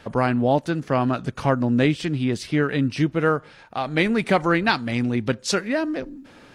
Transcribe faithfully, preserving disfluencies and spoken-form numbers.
Brian Walton from the Cardinal Nation. He is here in Jupiter, uh, mainly covering, not mainly, but yeah,